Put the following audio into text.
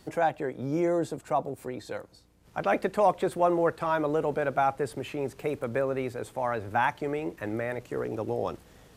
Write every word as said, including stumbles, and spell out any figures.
Contractor years of trouble-free service. I'd like to talk just one more time a little bit about this machine's capabilities as far as vacuuming and manicuring the lawn.